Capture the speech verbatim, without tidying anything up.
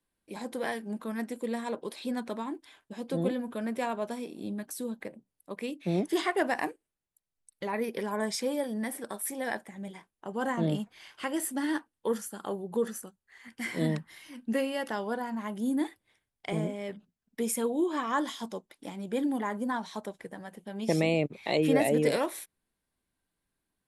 يحطوا بقى المكونات دي كلها على طحينة طبعا، ويحطوا كل مم. المكونات دي على بعضها يمكسوها كده. اوكي. مم. في حاجة بقى العري... العراشية للناس الأصيلة بقى بتعملها، عبارة عن مم. ايه؟ حاجة اسمها قرصة أو جرصة. مم. ديت عبارة عن عجينة، مم. آه بيسووها على الحطب، يعني بيرموا العجينة على الحطب كده، ما تفهميش يعني. تمام، في ايوه ناس ايوه. بتقرف